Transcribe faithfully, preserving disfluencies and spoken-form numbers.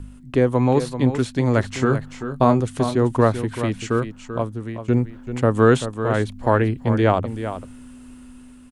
gave a most interesting lecture on the physiographic feature of the region traversed by his party in the autumn.